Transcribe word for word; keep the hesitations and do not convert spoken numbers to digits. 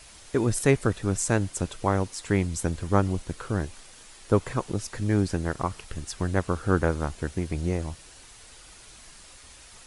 It was safer to ascend such wild streams than to run with the current, though countless canoes and their occupants were never heard of after leaving Yale.